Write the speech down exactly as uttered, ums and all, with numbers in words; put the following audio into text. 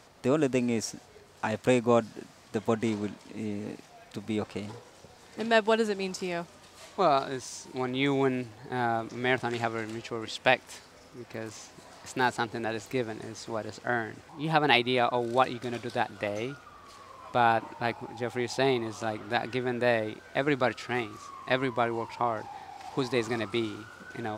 The only thing is, I pray God the body will uh, to be okay. And Meb, what does it mean to you? Well, it's when you win uh, a marathon, you have a mutual respect because it's not something that is given, it's what is earned. You have an idea of what you're going to do that day, but like Jeffrey is saying, is like that given day, everybody trains, everybody works hard. Whose day is going to be, you know,